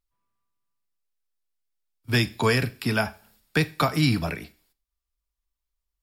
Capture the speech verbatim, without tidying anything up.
Veikko Erkkilä, Pekka Iivari.